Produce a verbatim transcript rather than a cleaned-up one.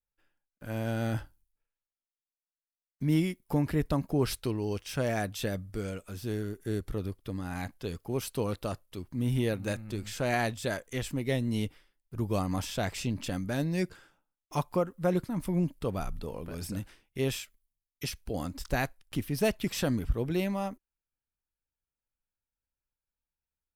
Mi konkrétan kóstolót saját zsebből az ő, ő produktumát kóstoltattuk, mi hirdettük hmm. saját zseb, és még ennyi rugalmasság sincsen bennük, akkor velük nem fogunk tovább dolgozni. És, és pont. Tehát kifizetjük, semmi probléma,